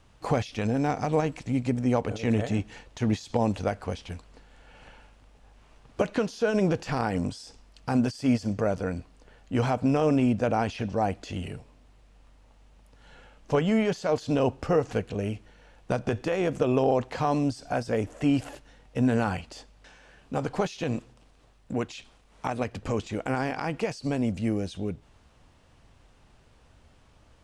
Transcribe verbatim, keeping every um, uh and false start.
question, and I'd like to give you the opportunity okay. to respond to that question. But concerning the times and the season, brethren, you have no need that I should write to you. For you yourselves know perfectly that the day of the Lord comes as a thief in the night. Now, the question which I'd like to pose to you, and I, I guess many viewers would